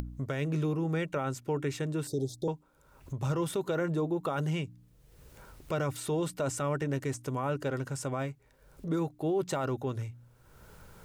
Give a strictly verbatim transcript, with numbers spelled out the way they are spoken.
बेंगलुरु में ट्रांसपोर्टेशन जो सिरिश्तो भरोसो करण जोॻो कान्हे, पर अफ़सोस त असां वटि इन खे इस्तेमाल करण खां सवाइ ॿियो को चारो कोन्हे।